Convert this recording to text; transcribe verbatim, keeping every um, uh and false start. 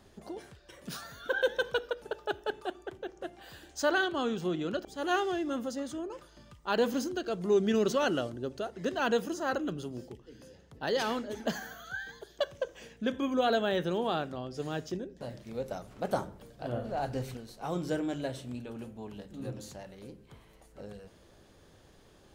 እኮ ሰላማዊ ሰው የሆነ ሰላማዊ መንፈሳዊ ሰው ነው አደፍርስን ተቀብሎ የሚኖር ሰው አለ አሁን ገብቷል ግን አደፍርስ አይደለም ስሙ እኮ አይ አሁን ልብ ብሎ አለማየት ነው ማለት ነው ስማችንን በጣም በጣም አደፍርስ አሁን ዘርመላሽ የሚለው ልብ ወለድ ለምሳሌ